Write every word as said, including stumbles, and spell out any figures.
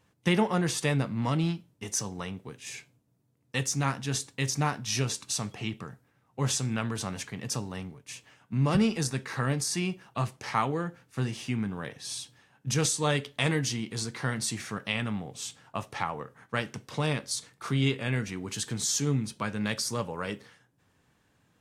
they don't understand that money, it's a language. It's not just, it's not just some paper or some numbers on a screen. It's a language. Money is the currency of power for the human race. Just like energy is the currency for animals of power, right? The plants create energy, which is consumed by the next level, right?